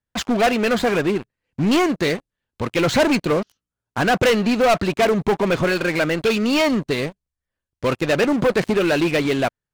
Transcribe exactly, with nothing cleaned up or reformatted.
más jugar y menos agredir. Miente porque los árbitros han aprendido a aplicar un poco mejor el reglamento y miente porque de haber un protegido en la liga y en la